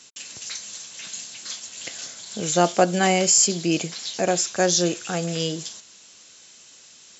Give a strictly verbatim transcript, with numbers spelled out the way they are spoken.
западная сибирь расскажи о ней